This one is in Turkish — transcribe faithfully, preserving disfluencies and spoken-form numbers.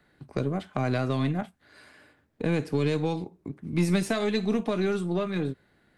var. Hala da oynar. Evet, voleybol biz mesela öyle grup arıyoruz, bulamıyoruz.